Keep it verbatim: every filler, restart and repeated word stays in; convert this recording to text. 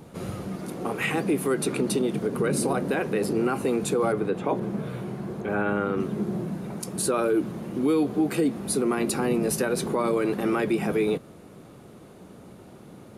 I'm happy for it to continue to progress like that. There's nothing too over the top. Um, so we'll, we'll keep sort of maintaining the status quo and, and maybe having